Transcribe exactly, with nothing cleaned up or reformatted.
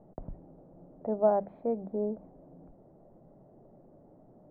Ты вообще гей?